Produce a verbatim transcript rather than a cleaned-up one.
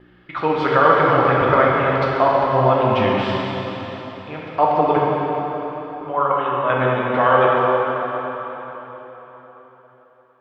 Close the garlic and hold it, but then I amped up the lemon juice. Amped up the little more onion, lemon, and garlic